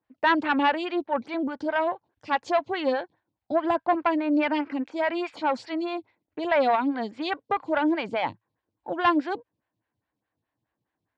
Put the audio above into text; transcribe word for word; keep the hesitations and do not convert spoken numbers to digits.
दानथामारि रिपर्टिं बोथोराव खाथियाव फैयो अब्ला कम्पानिनि रांखान्थियारि सावस्रिनि बेलायाव आंनो जेबो खौरां होनाय जाया। अब्ला आं जोबोद